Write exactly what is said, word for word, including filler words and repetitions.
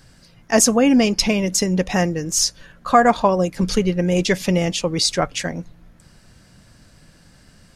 As a way to maintain its independence, Carter-Hawley completed a major financial restructuring.